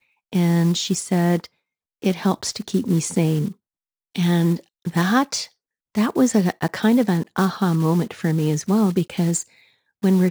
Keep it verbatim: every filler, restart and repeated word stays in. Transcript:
And she said, it helps to keep me sane. And that, that was a, a kind of an aha moment for me as well, because when we're